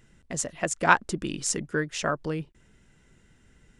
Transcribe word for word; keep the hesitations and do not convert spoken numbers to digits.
As it has got to be, said Griggs sharply.